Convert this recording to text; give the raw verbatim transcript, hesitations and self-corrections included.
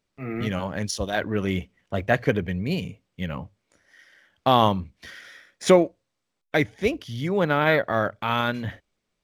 mm-hmm. you know, and so that really, like, that could have been me, you know. Um, so I think you and I are on